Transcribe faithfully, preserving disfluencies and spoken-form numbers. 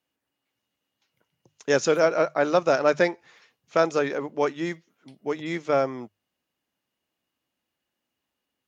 Yeah, so I, I love that, and I think, Franz, what you what you've um,